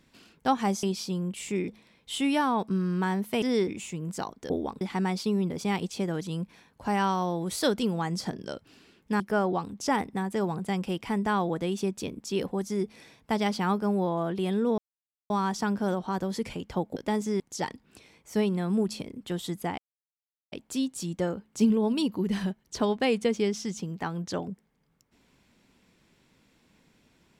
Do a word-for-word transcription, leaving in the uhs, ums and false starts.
都还是内心去需要嗯蛮费事寻找的。网还蛮幸运的，现在一切都已经快要设定完成了。那一个网站，那这个网站可以看到我的一些简介，或是大家想要跟我联络啊、上课的话，都是可以透过。但是展，所以呢，目前就是在积极的紧锣密鼓的筹备这些事情当中。